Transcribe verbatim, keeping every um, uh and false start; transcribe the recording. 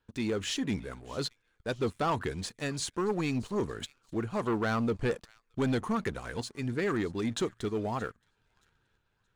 The of shooting them was that the falcons and spur-wing plovers would hover round the pit, when the crocodiles invariably took to the water.